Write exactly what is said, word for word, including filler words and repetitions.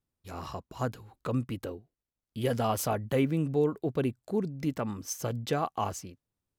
याः पादौ कम्पितौ यदा सा डैविंग् बोर्ड् उपरि कूर्दितं सज्जा आसीत्।